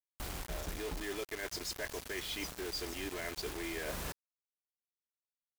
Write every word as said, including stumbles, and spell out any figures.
Uh, you'll, you're looking at some speckled-faced sheep, uh, some ewe lambs that we uh,